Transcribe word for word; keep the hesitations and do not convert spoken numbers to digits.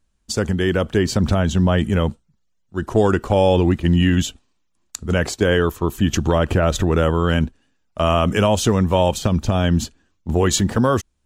second date update. Sometimes we might, you know, record a call that we can use the next day or for future broadcast or whatever. And um, it also involves sometimes voicing commercials.